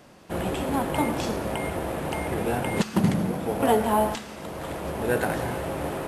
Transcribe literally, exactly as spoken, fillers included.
没听到动静。有的，不然他。我再打一下。